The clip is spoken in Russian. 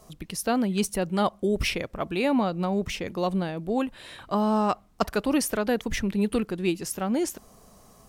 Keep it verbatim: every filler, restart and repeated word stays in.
Узбекистана есть одна общая проблема, одна общая головная боль, от которой страдают, в общем-то, не только две эти страны.